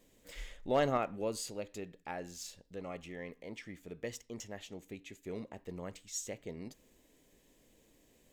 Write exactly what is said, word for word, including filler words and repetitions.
Lionheart was selected as the Nigerian entry for the Best International Feature Film at the ninety-second